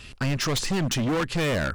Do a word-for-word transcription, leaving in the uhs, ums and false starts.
I entrust him to your care.